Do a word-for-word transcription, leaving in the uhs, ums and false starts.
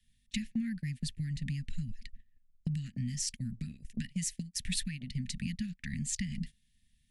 Jeff Margrave was born to be a poet, a botanist, or both, but his folks persuaded him to be a doctor instead.